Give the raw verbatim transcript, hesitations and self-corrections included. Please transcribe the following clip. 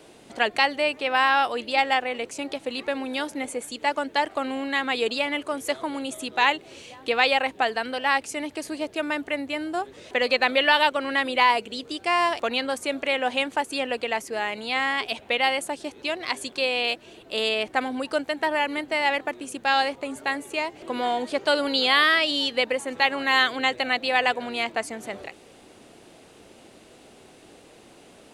Nuestro alcalde que va hoy día a la reelección, que es Felipe Muñoz, necesita contar con una mayoría en el Consejo Municipal que vaya respaldando las acciones que su gestión va emprendiendo, pero que también lo haga con una mirada crítica, poniendo siempre los énfasis en lo que la ciudadanía espera de esa gestión. Así que eh, estamos muy contentas realmente de haber participado de esta instancia como un gesto de unidad y de presentar una, una alternativa a la comunidad de Estación Central.